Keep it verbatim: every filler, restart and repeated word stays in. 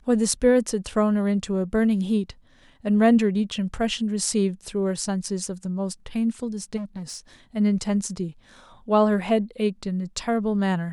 or the spirits had thrown her into a burning heat, and rendered each impression received through her senses of the most painful distinctness and intensity, while her head ached in a terrible manner,